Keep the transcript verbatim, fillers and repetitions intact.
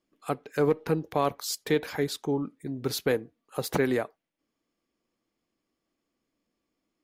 at Everton Park State High School in Brisbane, Australia.